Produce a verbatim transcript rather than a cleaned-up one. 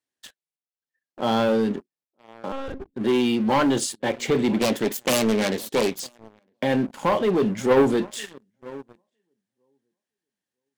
uh, uh, the modernist activity began to expand in the United States. And partly what drove it